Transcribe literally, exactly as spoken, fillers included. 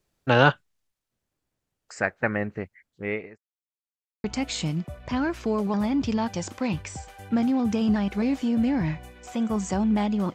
Nada. Exactamente. Eh, Protection, Power four Wall Anti-Lock Disc Brakes, Manual Day-Night Rear View Mirror, Single Zone Manual